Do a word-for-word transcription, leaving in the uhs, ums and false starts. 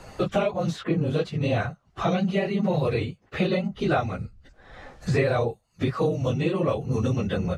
फोथाराव अन-स्क्रिन नुजाथिनाया फालांगियारि महरै फेलें किलामोन, जेराव बिखौ मोननै रलाव नुनो मोनदोंमोन।